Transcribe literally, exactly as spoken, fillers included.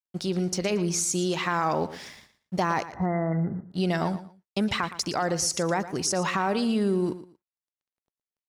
even today, we see how that can, you know, impact the artist directly. So how do you